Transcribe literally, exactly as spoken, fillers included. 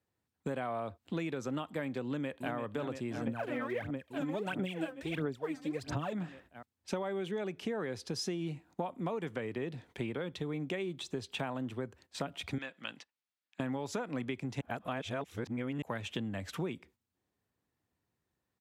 that our leaders are not going to limit, limit our abilities limit, in that area. And wouldn't that mean that Peter is wasting his time? So I was really curious to see what motivated Peter to engage this challenge with such commitment. And we'll certainly be continuing at I shall question next week.